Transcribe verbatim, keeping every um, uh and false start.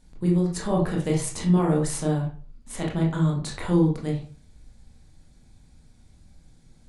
"We will talk of this tomorrow, sir," said my aunt coldly.